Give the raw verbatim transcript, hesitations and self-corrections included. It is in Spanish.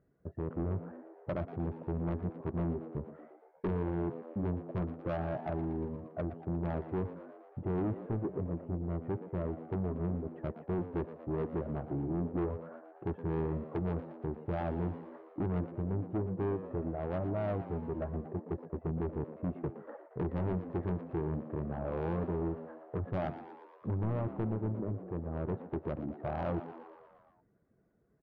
hacerlo para que me quede más económico. Eh, y en cuanto a, al, al gimnasio, yo he visto en el gimnasio que hay como unos muchachos vestidos de amarillo, que se ven como especiales y mantienen yendo de lado a lado donde la gente que está haciendo ejercicio. Esa gente son que entrenadores, o sea, uno va a tener un entrenador especializado